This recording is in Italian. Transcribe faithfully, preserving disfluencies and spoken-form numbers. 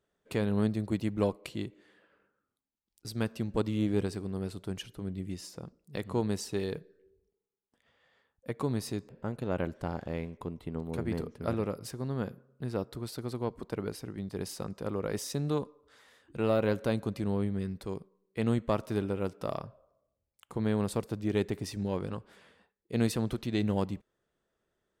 che nel momento in cui ti blocchi smetti un po' di vivere, secondo me, sotto un certo punto di vista. È come se è come se anche la realtà è in continuo movimento. Capito? Allora, secondo me, esatto, questa cosa qua potrebbe essere più interessante. Allora, essendo la realtà in continuo movimento e noi parte della realtà come una sorta di rete che si muove, no? E noi siamo tutti dei nodi.